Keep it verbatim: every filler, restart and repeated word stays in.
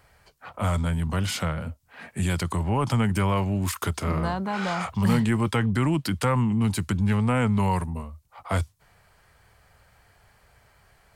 а она небольшая. И я такой, вот она где ловушка-то. Да-да-да. Многие вот так берут, и там, ну, типа, дневная норма. А